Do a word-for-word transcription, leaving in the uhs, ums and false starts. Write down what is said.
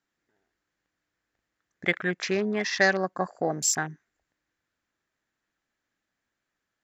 приключения шерлока холмса